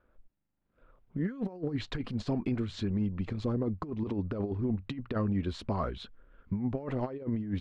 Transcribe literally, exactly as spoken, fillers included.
You've always taken some interest in me because I'm a good little devil whom deep down you despise. But I amuse